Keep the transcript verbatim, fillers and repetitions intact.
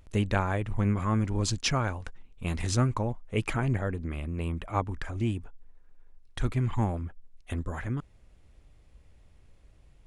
They died when Muhammad was a child, and his uncle, a kind-hearted man named Abu Talib, took him home and brought him up.